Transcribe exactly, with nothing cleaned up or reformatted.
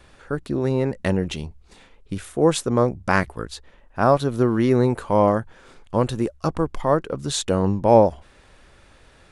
Herculean energy. He forced the monk backwards, out of the reeling car, onto the upper part of the stone ball.